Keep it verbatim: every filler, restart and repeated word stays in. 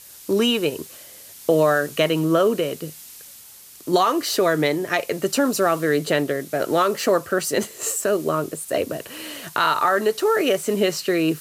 leaving or getting loaded. Longshoremen, I, the terms are all very gendered, but longshore person is so long to say, but uh, are notorious in history